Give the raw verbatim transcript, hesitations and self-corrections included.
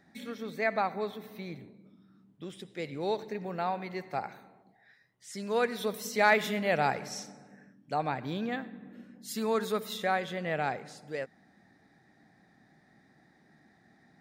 Ministro José Barroso Filho, do Superior Tribunal Militar, senhores oficiais generais da Marinha, senhores oficiais generais do Exército,